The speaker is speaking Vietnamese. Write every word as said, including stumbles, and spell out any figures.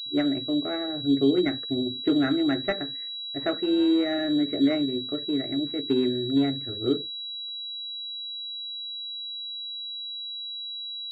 em lại không có hứng thú với nhạc chung lắm, nhưng mà chắc là sau khi nói chuyện với anh thì có khi là em sẽ tìm nghe thử.